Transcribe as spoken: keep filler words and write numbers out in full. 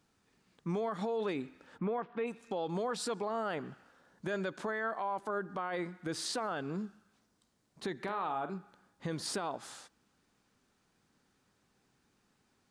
more holy, more faithful, more sublime than the prayer offered by the Son to God himself.